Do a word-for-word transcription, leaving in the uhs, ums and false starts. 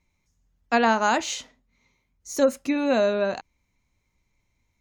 à l'arrache. Sauf que... Euh,